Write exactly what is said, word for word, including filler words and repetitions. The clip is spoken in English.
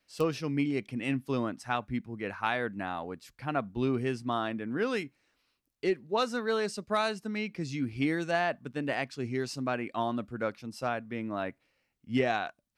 social media can influence how people get hired now, which kind of blew his mind. And really, it wasn't really a surprise to me because you hear that, but then to actually hear somebody on the production side being like, yeah,